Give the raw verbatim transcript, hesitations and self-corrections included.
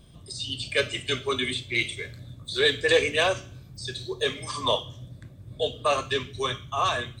significatif d'un point de vue spirituel. Vous savez, un pèlerinage, c'est toujours un mouvement. On part d'un point A à un